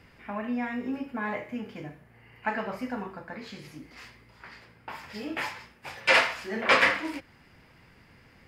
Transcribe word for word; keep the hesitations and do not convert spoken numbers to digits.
حوالي يعني قيمه معلقتين كده، حاجه بسيطه ما نكتريش الزيت. اوكي